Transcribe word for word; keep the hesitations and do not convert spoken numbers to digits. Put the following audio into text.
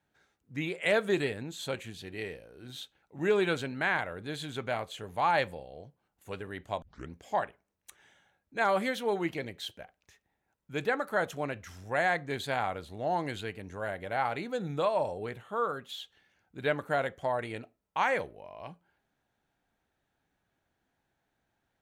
The evidence, such as it is, really doesn't matter. This is about survival for the Republican Party. Now, here's what we can expect. The Democrats want to drag this out as long as they can drag it out, even though it hurts the Democratic Party in Iowa.